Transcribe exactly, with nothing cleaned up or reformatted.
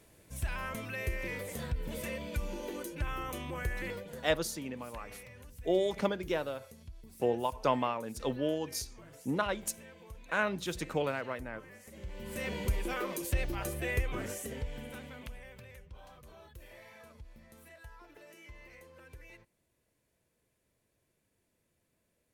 ever seen in my life. All coming together for Locked On Marlins awards night, and just to call it out right now,